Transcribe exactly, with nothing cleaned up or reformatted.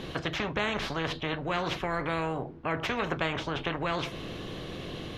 The two banks listed, Wells Fargo, or two of the banks listed, Wells